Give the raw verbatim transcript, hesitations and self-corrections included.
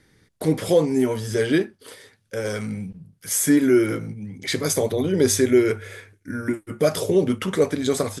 comprendre ni envisager. Euh, c'est le, je sais pas si t'as entendu, mais c'est le, le patron de toute l'intelligence artificielle.